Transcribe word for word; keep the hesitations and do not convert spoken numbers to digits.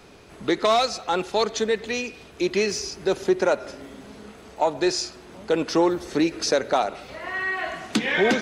Because unfortunately it is the fitrat of this control freak Sarkar, whose